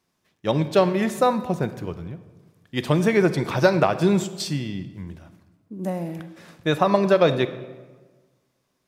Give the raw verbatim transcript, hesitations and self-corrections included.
영 점 일삼 퍼센트거든요. 이게 전 세계에서 지금 가장 낮은 수치입니다. 네. 근데 사망자가 이제